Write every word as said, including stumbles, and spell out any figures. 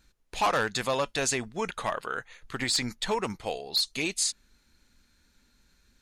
Potter developed as a woodcarver, producing totem poles, gates,